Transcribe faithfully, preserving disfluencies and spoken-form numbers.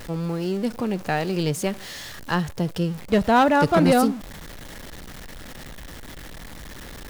muy desconectada de la iglesia hasta que... Yo estaba brava con Dios.